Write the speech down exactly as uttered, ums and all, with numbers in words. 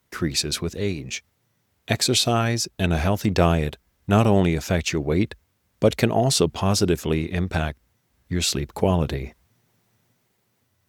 decreases with age. Exercise and a healthy diet not only affect your weight, but can also positively impact your sleep quality.